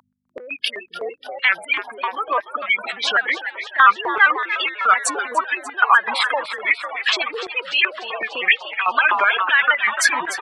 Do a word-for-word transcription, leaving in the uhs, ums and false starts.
আমার গায়ে কাটা দিচ্ছিল।